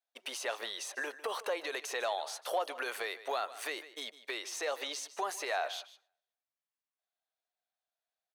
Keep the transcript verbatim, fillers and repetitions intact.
V I P Service, le portail de l'excellence. w w w point v i p service point c h